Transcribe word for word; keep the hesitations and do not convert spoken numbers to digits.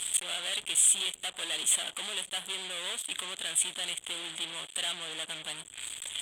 pueda ver que sí está polarizada. ¿Cómo lo estás viendo vos y cómo transitan este último tramo de la campaña?